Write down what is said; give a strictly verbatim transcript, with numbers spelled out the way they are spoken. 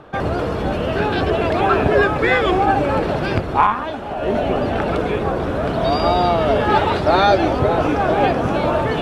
Ay, sabe, sabe.